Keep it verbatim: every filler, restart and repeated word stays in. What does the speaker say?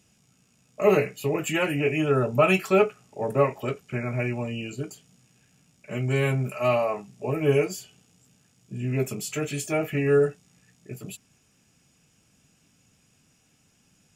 Okay, so what you got, you got either a bunny clip or a belt clip, depending on how you want to use it. And then um, what it is, you get some stretchy stuff here, get some